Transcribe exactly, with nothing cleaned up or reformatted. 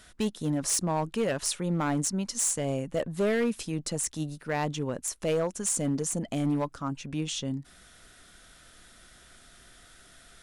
Speaking of small gifts reminds me to say that very few Tuskegee graduates fail to send us an annual contribution.